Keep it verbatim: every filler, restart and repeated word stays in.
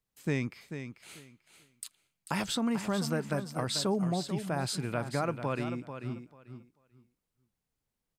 think, think, think. I have so many friends so many that, friends that, that are so multifaceted. I've got a buddy. Got a buddy who,